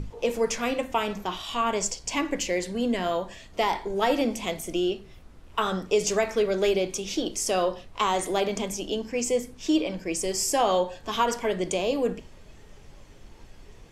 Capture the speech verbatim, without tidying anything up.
If we're trying to find the hottest temperatures, we know that light intensity um, is directly related to heat. So as light intensity increases, heat increases. So the hottest part of the day would be